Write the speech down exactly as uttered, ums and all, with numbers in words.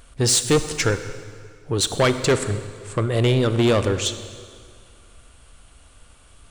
This fifth trip was quite different from any of the others.